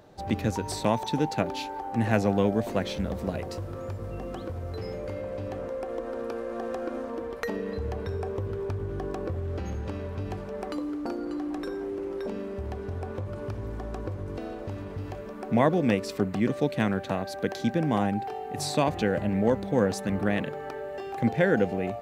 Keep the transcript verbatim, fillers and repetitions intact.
because it's soft to the touch and has a low reflection of light. Marble makes for beautiful countertops, but keep in mind it's softer and more porous than granite. Comparatively,